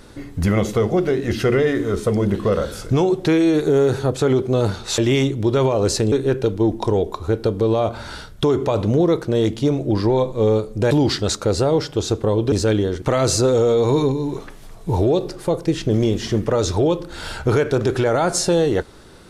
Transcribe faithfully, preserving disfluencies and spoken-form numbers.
девяностого года і шырэй самой дэкларацыі. Ну, ты э, абсалютна лей будавалася. Это быў крок. Гэта была той падмурак, на якім ужо э, слушна сказаў, што сапраўды незалежна. Праз э, год, фактычна, менш, чым праз год, гэта дэкларацыя, як